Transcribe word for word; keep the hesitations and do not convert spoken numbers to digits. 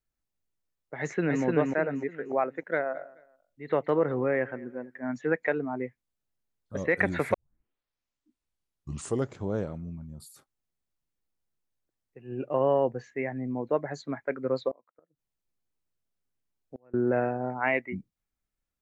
بحس ان بحس ان الموضوع فعلا الموضوع بيفرق، وعلى فكره دي تعتبر هوايه، خلي بالك انا نسيت اتكلم عليها، بس اه هي كانت في الف... فتره. الفلك هواية عموما يا اسطى. ال- اه بس يعني الموضوع بحسه محتاج دراسه اكتر، ولا عادي؟